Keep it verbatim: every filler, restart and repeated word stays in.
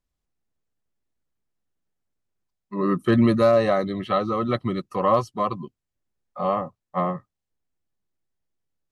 والفيلم ده يعني مش عايز اقول لك من التراث برضو. اه اه.